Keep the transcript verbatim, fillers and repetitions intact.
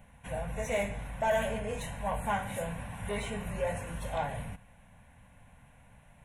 Kasi parang in each function, there should be a H R.